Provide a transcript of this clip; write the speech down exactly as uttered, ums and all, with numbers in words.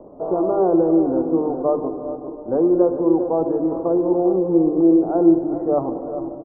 كما ليلة القدر ليلة القدر خير من ألف شهر.